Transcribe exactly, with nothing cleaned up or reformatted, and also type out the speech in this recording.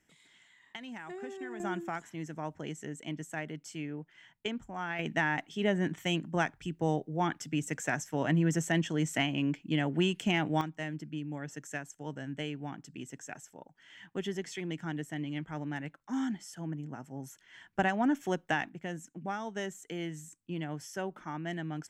Anyhow, Kushner was on Fox News of all places and decided to imply that he doesn't think Black people want to be successful. And he was essentially saying, you know, we can't want them to be more successful than they want to be successful, which is extremely condescending and problematic on so many levels. But I want to flip that because while this is, you know, so common amongst